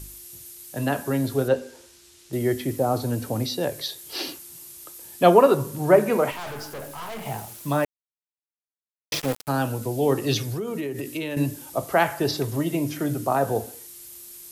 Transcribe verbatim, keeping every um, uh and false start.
And that brings with it the year two thousand twenty-six. Now, one of the regular habits that I have, my time with the Lord, is rooted in a practice of reading through the Bible